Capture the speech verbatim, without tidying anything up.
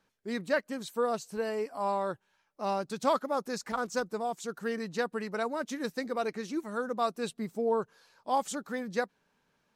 The objectives for us today are uh, to talk about this concept of officer-created jeopardy, but I want you to think about it because you've heard about this before. Officer-created jeopardy.